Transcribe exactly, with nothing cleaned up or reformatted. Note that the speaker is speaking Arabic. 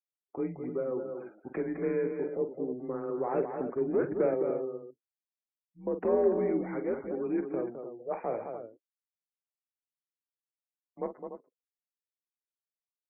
طيبة وكلمات وحب ومع- وعزف وجوات بقى، مطاوي وحاجات مغرفة وصراحة.